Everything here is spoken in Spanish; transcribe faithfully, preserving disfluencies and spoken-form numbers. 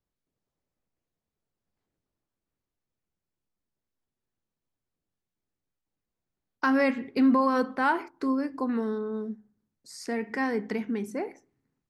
A ver, en Bogotá estuve como cerca de tres meses.